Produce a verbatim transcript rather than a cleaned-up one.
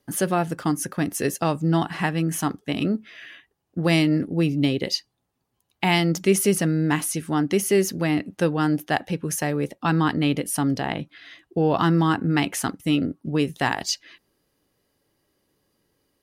survive the consequences of not having something when we need it. And this is a massive one. This is when the ones that people say with, I might need it someday, or I might make something with that.